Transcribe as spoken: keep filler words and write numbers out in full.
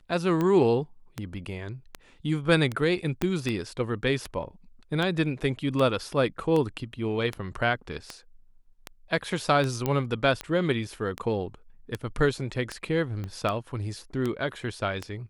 As a rule, you began, you've been a great enthusiast over baseball, and I didn't think you'd let a slight cold keep you away from practice. Exercise is one of the best remedies for a cold. If a person takes care of himself when he's through exercising,